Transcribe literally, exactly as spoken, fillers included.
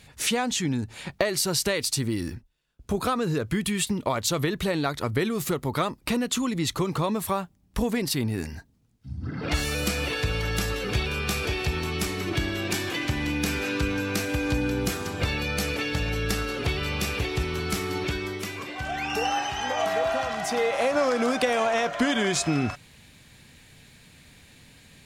Fjernsynet, altså stats-tv'et. Programmet hedder Bydysten, og et så velplanlagt og veludført program kan naturligvis kun komme fra provinsenheden. Velkommen til endnu en udgave af Bydysten.